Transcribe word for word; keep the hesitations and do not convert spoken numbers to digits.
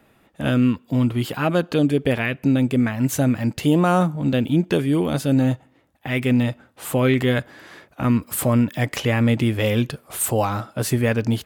ähm, und wie ich arbeite, und wir bereiten dann gemeinsam ein Thema und ein Interview, also eine eigene Folge ähm, von Erklär mir die Welt vor. Also ihr werdet nicht